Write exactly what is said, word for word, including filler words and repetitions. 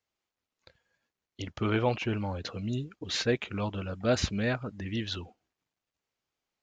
Ils peuvent éventuellement être mis au sec lors de la basse mer des vives eaux.